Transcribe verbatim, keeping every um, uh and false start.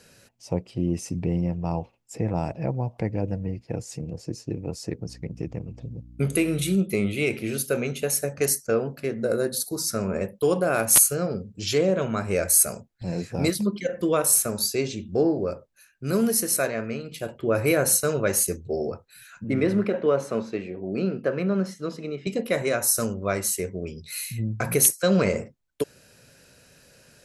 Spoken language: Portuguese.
Só que esse bem é mal. Sei lá, é uma pegada meio que assim. Não sei se você conseguiu entender muito bem. Entendi, entendi. É que justamente essa é a questão que, da, da discussão. É toda a ação gera uma reação. É, exato. Mesmo que a tua ação seja boa, não necessariamente a tua reação vai ser boa. E mesmo Uhum. que a tua ação seja ruim, também não, nece- não significa que a reação vai ser ruim. A Uhum. questão é